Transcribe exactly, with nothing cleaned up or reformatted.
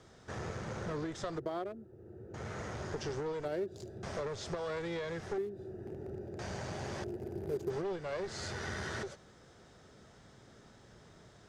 No leaks on the bottom, which is really nice. I don't smell any antifreeze. It's really nice.